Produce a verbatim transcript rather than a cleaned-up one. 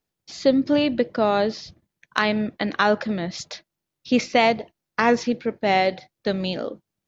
"Simply because I'm an alchemist," he said as he prepared the meal.